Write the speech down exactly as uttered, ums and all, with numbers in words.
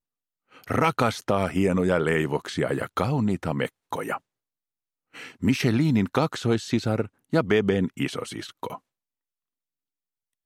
Rakastaa hienoja leivoksia ja kauniita mekkoja. Michelinin kaksoissisar ja Beben isosisko.